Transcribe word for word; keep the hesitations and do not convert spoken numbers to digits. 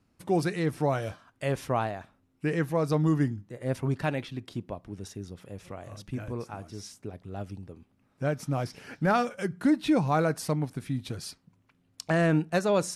Of course, the air fryer. Air fryer. The air fryers are moving. The air fryer, we can't actually keep up with the sales of air fryers. Oh, People are nice. just like loving them. That's nice. Now, uh, could you highlight some of the features? Um, as I was